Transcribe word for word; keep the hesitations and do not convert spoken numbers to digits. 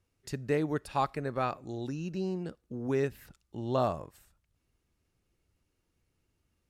Today we're talking about leading with love.